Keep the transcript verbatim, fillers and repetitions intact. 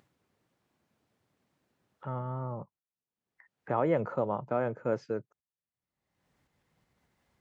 啊，表演课吗？表演课是